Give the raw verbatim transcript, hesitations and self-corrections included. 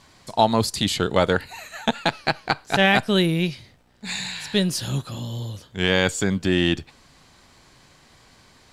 It's almost t-shirt weather. Exactly. It's been so cold. Yes, indeed.